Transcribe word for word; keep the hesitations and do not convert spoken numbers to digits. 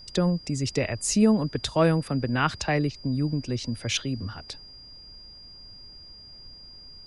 die sich der Erziehung und Betreuung von benachteiligten Jugendlichen verschrieben hat.